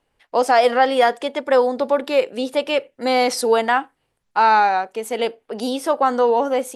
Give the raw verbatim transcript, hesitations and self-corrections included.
O sea, en realidad que te pregunto porque viste que me suena a que se le guiso cuando vos decís